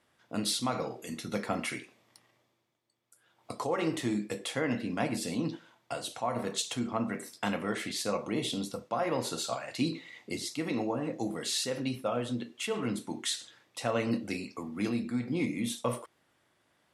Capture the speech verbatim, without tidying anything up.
and smuggle into the country. According to Eternity magazine, as part of its two hundredth anniversary celebrations, the Bible Society is giving away over seventy thousand children's books telling the really good news of